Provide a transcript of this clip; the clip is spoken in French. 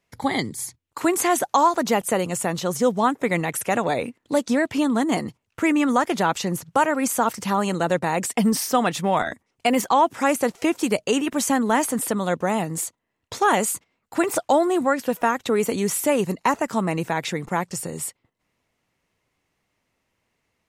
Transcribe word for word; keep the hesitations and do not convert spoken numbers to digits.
Quince. Quince has all the jet-setting essentials you'll want for your next getaway, like European linen, premium luggage options, buttery soft Italian leather bags, and so much more. And is all priced at fifty to eighty percent less than similar brands. Plus, Quince only works with factories that use safe and ethical manufacturing practices.